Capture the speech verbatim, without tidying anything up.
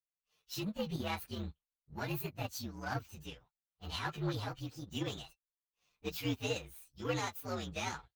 Shouldn't they be asking, what is it that you love to do, and how can we help you keep doing it? The truth is, you're not slowing down.